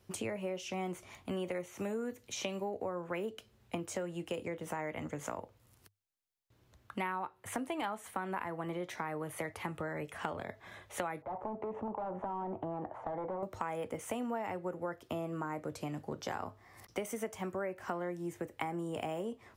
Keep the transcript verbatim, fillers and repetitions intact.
to your hair strands and either smooth, shingle, or rake until you get your desired end result. Now, something else fun that I wanted to try was their temporary color. So I definitely threw some gloves on and started to apply it the same way I would work in my botanical gel. This is a temporary color used with M E A,